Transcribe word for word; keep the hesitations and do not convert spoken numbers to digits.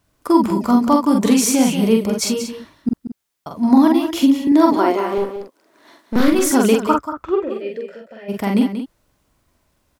को भूकम्पको दृश्य हेरेपछि मनै खिन्न भएर आयो। मानिसहरूले कति धेरै दुःख पाएका नि।